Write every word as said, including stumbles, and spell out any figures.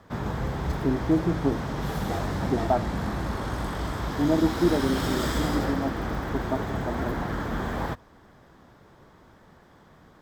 El cese fue, de parte, una ruptura de las relaciones diplomáticas por parte española.